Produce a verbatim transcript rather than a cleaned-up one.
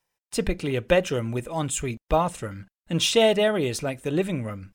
typically a bedroom with ensuite bathroom, and shared areas like the living room.